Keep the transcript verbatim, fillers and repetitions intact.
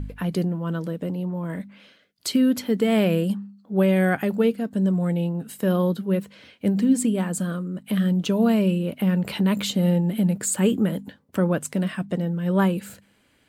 I didn't want to live anymore, to today, where I wake up in the morning filled with enthusiasm and joy and connection and excitement for what's going to happen in my life.